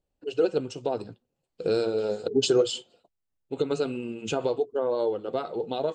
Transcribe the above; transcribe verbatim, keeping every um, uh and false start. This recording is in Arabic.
مش دلوقتي لما نشوف بعض يعني. أه وش الوش. ممكن مثلا نشوفها بكره ولا بقى ما اعرفش.